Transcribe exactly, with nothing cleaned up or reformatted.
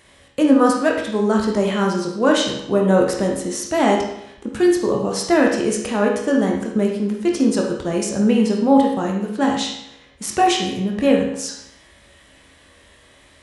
In the most reputable latter-day houses of worship, where no expense is spared, the principle of austerity is carried to the length of making the fittings of the place a means of mortifying the flesh, especially in appearance.